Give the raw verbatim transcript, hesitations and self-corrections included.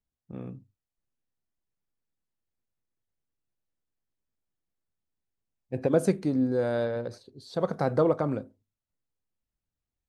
مم. انت ماسك ال- الشبكه بتاعت الدوله كامله.